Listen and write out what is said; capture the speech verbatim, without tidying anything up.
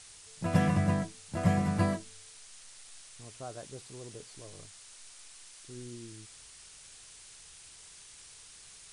I'll try that just a little bit slower. Three.